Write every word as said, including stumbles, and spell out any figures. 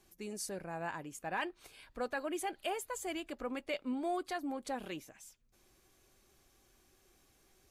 Tinso y Rada Aristarán protagonizan esta serie que promete muchas, muchas risas.